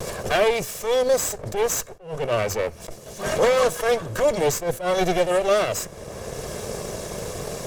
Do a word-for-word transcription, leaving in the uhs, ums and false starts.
a Thermos Disk Organizer. Well, thank goodness they're finally together at last.